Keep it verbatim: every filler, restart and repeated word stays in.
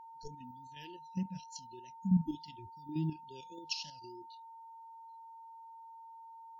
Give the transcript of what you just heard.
La commune nouvelle fait partie de la communauté de communes de Haute-Charente.